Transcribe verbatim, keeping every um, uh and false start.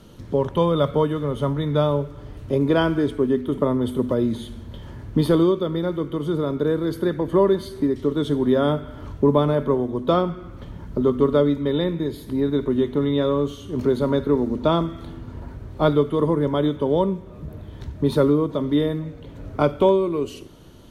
por todo el apoyo que nos han brindado en grandes proyectos para nuestro país. Mi saludo también al doctor César Andrés Restrepo Flores, director de Seguridad Urbana de Probogotá, al doctor David Meléndez, líder del proyecto Línea dos, Empresa Metro de Bogotá, al doctor Jorge Mario Tobón. Mi saludo también a todos los